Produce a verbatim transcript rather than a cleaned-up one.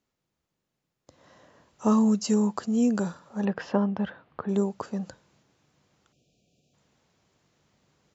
аудиокнига александр клюквин